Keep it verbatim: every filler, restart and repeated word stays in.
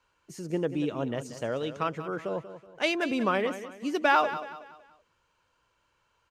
This is going to be unnecessarily controversial. I am a B minus. He's about